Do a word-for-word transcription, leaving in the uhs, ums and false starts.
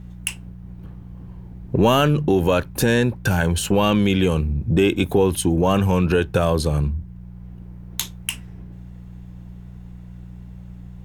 one over ten times one million dey equal to one hundred thousand.